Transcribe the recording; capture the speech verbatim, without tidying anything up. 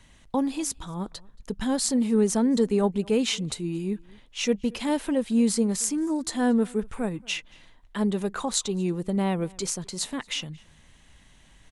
On his part, the person who is under the obligation to you should be careful of using a single term of reproach and of accosting you with an air of dissatisfaction.